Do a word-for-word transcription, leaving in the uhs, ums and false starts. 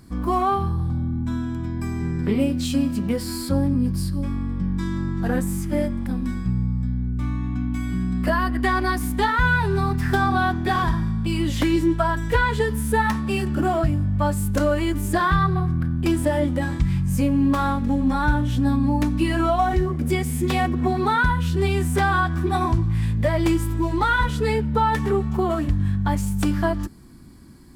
легко лечить бессонницу рассветом. Когда настанут холода и жизнь покажется игрою, построит замок изо льда зима бумажному герою, где снег бумажный за окном, да лист бумажный под рукой, а стих от